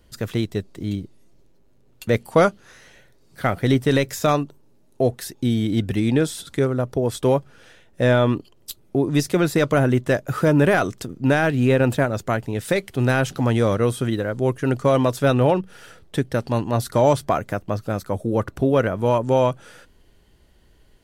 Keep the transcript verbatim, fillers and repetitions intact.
Ska flitigt i Växjö, kanske lite i Leksand och i, i Brynäs skulle jag vilja påstå. Um, och vi ska väl se på det här lite generellt. När ger en tränarsparkning effekt och när ska man göra och så vidare. Vår krönikör Mats Wennerholm tyckte att man, man ska sparka, att man ska ganska hårt på det. Vad, vad